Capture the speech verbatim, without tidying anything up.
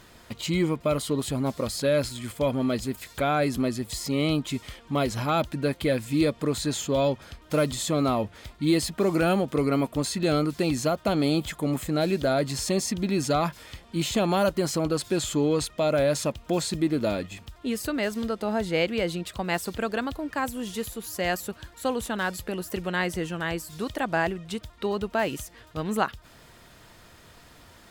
ativa para solucionar processos de forma mais eficaz, mais eficiente, mais rápida que a via processual tradicional. E esse programa, o programa Conciliando, tem exatamente como finalidade sensibilizar e chamar a atenção das pessoas para essa possibilidade. Isso mesmo, doutor Rogério, e a gente começa o programa com casos de sucesso solucionados pelos tribunais regionais do trabalho de todo o país. Vamos lá!